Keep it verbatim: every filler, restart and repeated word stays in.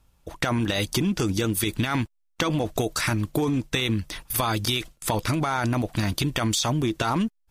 một trăm lẻ chín thường dân Việt Nam trong một cuộc hành quân tìm và diệt vào tháng ba năm một nghìn chín trăm sáu mươi tám